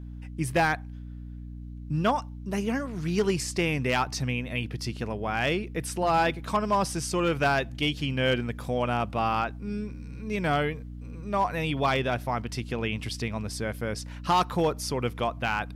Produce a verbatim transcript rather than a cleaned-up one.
is that not they don't really stand out to me in any particular way. It's like Economos is sort of that geeky nerd in the corner, but, you know, not in any way that I find particularly interesting on the surface. Harcourt sort of got that